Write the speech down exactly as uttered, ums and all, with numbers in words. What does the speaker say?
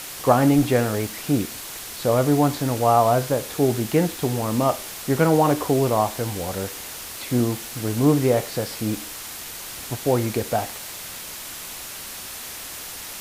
Grinding generates heat. So every once in a while, as that tool begins to warm up, you're going to want to cool it off in water to remove the excess heat before you get back